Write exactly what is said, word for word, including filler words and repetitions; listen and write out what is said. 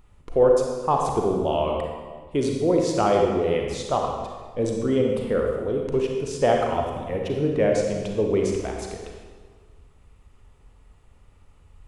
Port hospital log. His voice died away and stopped as Brian carefully pushed the stack off the edge of the desk into the wastebasket.